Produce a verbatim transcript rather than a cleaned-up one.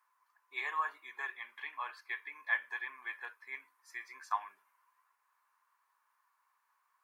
Air was either entering or escaping at the rim with a thin, sizzing sound.